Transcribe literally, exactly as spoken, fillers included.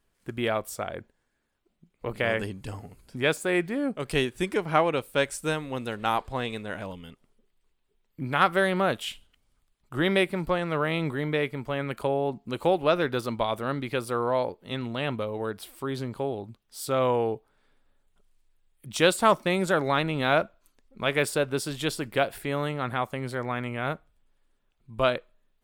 to be outside. Okay. No, they don't. Yes, they do. Okay, think of how it affects them when they're not playing in their element. Not very much. Green Bay can play in the rain. Green Bay can play in the cold. The cold weather doesn't bother them because they're all in Lambeau where it's freezing cold. So just how things are lining up, like I said, this is just a gut feeling on how things are lining up. But